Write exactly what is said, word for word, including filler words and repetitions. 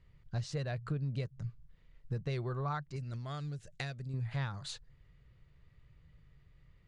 I said I couldn't get them, that they were locked in the Monmouth Avenue house.